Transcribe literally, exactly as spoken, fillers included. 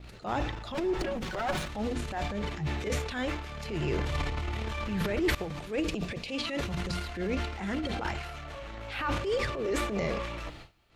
God coming through God's own servant at this time to you. Be ready for great impartation of the Spirit and the life. Happy listening!